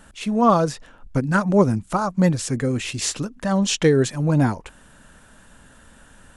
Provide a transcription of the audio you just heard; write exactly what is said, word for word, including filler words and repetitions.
She was, but not more than five minutes ago she slipped downstairs and went out.